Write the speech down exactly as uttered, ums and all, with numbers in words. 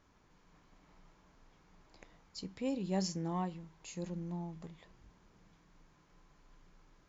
теперь я знаю чернобыль